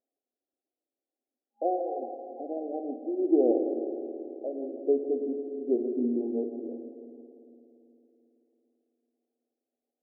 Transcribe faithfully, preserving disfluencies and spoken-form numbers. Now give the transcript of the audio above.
Oh, I don't want to be there. And they said, this is going to be your residence.